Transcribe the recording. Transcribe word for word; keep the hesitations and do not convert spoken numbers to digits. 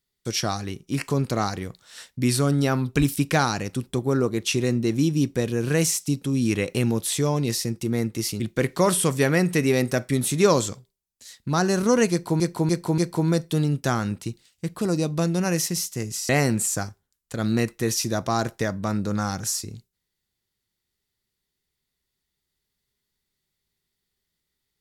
sociali. Il contrario, bisogna amplificare tutto quello che ci rende vivi per restituire emozioni e sentimenti sinceri. Il percorso ovviamente diventa più insidioso, ma l'errore che, com- che, com- che, com- che commettono in tanti è quello di abbandonare se stessi. Senza tra mettersi da parte e abbandonarsi.